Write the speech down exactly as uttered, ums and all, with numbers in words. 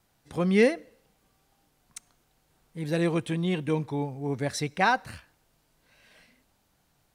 Premier, et vous allez retenir donc au, au verset quatre,